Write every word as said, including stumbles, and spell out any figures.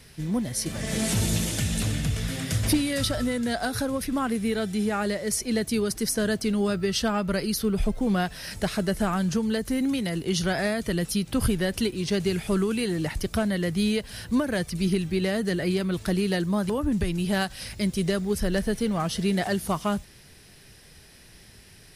مناسبة. في شأن آخر، وفي معرض رده على أسئلة واستفسارات نواب الشعب، رئيس الحكومة تحدث عن جملة من الإجراءات التي اتخذت لإيجاد الحلول للاحتقان الذي مرت به البلاد الأيام القليلة الماضية، ومن بينها انتداب ثلاثة وعشرين ألف عاطل